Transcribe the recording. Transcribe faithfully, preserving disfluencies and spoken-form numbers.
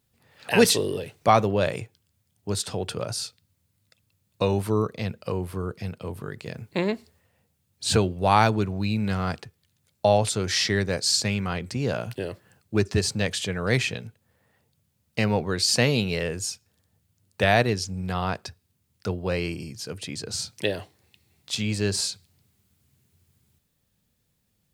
Absolutely. Which, by the way, was told to us over and over and over again. Mm-hmm. So why would we not also share that same idea yeah. with this next generation? And what we're saying is that is not the ways of Jesus. Yeah. Jesus